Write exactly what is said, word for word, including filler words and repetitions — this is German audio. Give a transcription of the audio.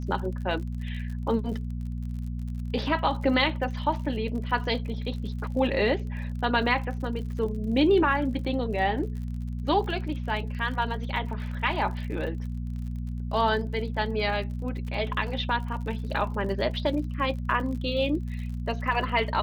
machen können. Und ich habe auch gemerkt, dass Hostelleben tatsächlich richtig cool ist, weil man merkt, dass man mit so minimalen Bedingungen so glücklich sein kann, weil man sich einfach freier fühlt. Und wenn ich dann mir gut Geld angespart habe, möchte ich auch meine Selbstständigkeit angehen. Das kann man halt